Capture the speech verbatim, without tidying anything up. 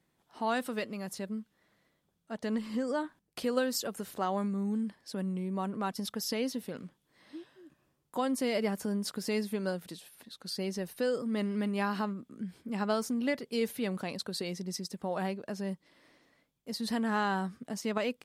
høje forventninger til den. Og den hedder Killers of the Flower Moon, som er en ny Martin Scorsese-film. Mm. Grunden til, at jeg har taget en Scorsese-film med, fordi Scorsese er fed, men, men jeg, har, jeg har været sådan lidt iffy omkring Scorsese de sidste par år. Jeg har ikke, altså, jeg synes, han har... Altså, jeg var ikke